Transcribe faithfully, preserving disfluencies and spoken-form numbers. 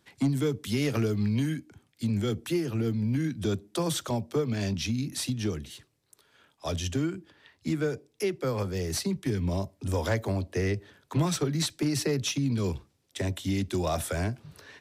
Il veut Pierre le menu, il veut Pierre le menu de tout ce qu'on peut manger si joli. Als deux, il veut éperver simplement de vous raconter comment ça lit spécial chino, tiens qui est au à fin,